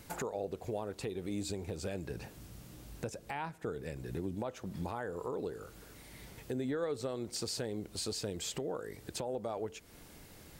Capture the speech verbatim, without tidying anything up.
after all the quantitative easing has ended. That's after it ended. It was much higher earlier. In the Eurozone, it's the same, it's the same story. It's all about which